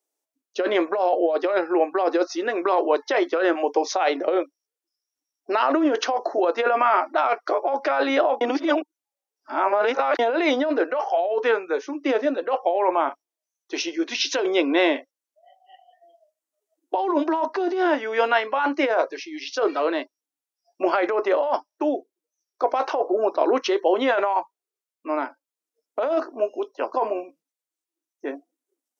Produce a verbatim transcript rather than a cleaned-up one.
cho niềm lo của cho luồng lo cho xí nâng lo của chạy cho niềm một tổ sai nữa nào đúng như cho khủa thì là mà đã có ở Cali ở cái núi nhung à mà người ta nhìn lấy nhung để đó khó thì để xuống tiền thì để đó khó rồi mà thì chỉอยู่ที่เจ้าหญิงเนี่ยbao lùng lo cơ thìอยู่อยู่ในบ้านที่thì chỉอยู่ที่เจ้าหญิงเนี่ยmột hai đôi thì ô tu có bắt thâu cũng một tàu lúa chế bảo nhiêu nó nó nè ơ một cú chó có một